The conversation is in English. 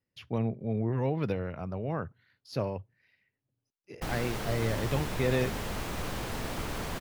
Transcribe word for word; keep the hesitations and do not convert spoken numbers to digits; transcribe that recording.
when when we were over there on the war. So I I I don't get it.